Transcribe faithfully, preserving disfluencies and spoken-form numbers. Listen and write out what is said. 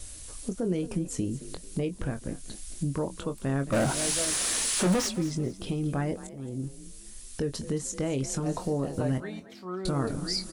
was the lay conceived, made perfect, and brought to a fair birth. For this reason it came by its name, though to this day some call it the Lay of Sorrows.